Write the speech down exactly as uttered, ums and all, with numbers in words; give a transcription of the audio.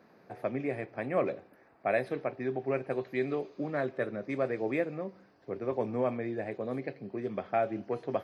las familias españolas. Para eso el Partido Popular está construyendo una alternativa de gobierno, sobre todo con nuevas medidas económicas que incluyen bajadas de impuestos,